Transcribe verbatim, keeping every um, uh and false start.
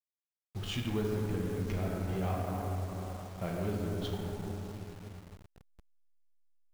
au sud-ouest de Gallia, à l'ouest de Moscou.